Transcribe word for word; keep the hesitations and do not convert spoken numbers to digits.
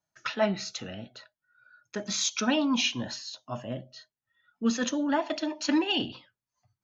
close to it, that the strangeness of it was at all evident to me.